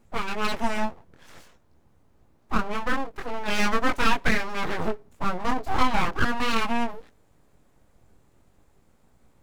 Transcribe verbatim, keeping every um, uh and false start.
แต่ยังไงคือฝันยังต้องทำงานแล้วก็ใช้ตังค์นะคะฝันต้องช่วยเหลือพ่อแม่ด้วย